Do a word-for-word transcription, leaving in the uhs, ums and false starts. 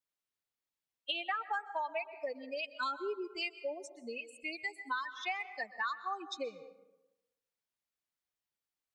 એના પર કોમેન્ટ કરીને આવી રીતે પોસ્ટને સ્ટેટસમાં શેર કરતા હોય છે.